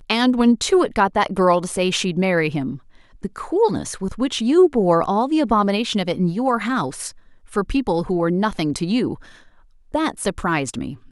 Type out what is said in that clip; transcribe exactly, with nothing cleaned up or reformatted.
And when Tuat got that girl to say she'd marry him, the coolness with which you bore all the abomination of it in your house, for people who were nothing to you, that surprised me,